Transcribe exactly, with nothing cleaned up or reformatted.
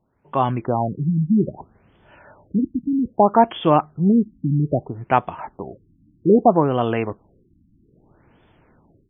mikä on ihan hyvä. Nyt kannattaa katsoa, mistä mitäkin se tapahtuu. Leipä voi olla leivottu